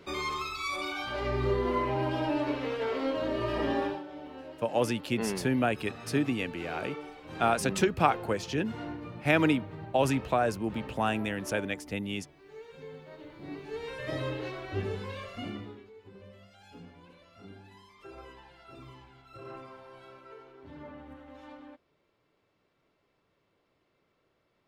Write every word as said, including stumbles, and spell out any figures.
for Aussie kids mm. to make it to the N B A. Uh, so two-part question. How many Aussie players will be playing there in, say, the next ten years?